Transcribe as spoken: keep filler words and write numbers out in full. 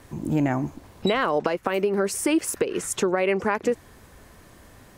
you know. Now, by finding her safe space to write and practice.